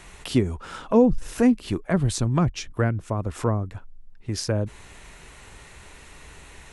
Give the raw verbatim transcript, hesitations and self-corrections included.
you. Oh, thank you ever so much, Grandfather Frog, he said.